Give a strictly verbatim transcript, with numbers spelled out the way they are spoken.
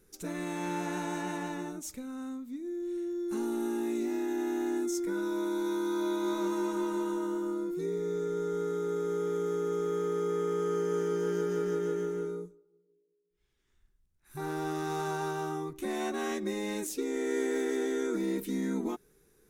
Stanska View. I ask of you. How can I miss you if you want?